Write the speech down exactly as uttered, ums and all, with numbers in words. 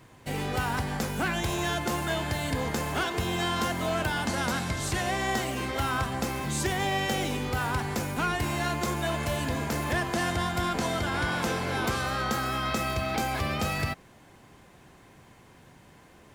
Rainha do meu reino, a minha adorada Sheila, Sheila, rainha do meu reino, eterna namorada.